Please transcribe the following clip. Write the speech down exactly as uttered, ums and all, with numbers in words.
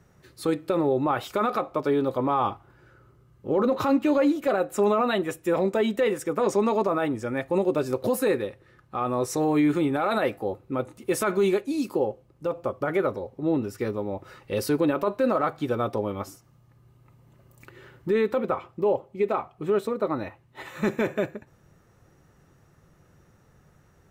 そういったのをまあ引かなかったというのか、まあ、俺の環境がいいからそうならないんですって本当は言いたいですけど、多分そんなことはないんですよね。この子たちの個性で、あの、そういう風にならない子、まあ、餌食いがいい子だっただけだと思うんですけれども、えー、そういう子に当たってるのはラッキーだなと思います。で、食べた？どう？いけた？後ろ足取れたかね